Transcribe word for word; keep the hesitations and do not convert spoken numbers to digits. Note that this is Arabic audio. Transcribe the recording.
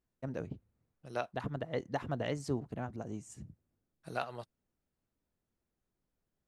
جامد قوي. لا. ده احمد ع... ده احمد عز وكريم عبد العزيز. لا ما